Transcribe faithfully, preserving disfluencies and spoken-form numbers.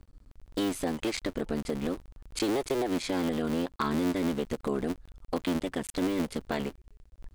ఈ సంక్లిష్ట ప్రపంచంలో చిన్న చిన్న విషయాలలోనే ఆనందాన్ని వెతుక్కోవడం ఒకంత కష్టమే అని చెప్పాలి.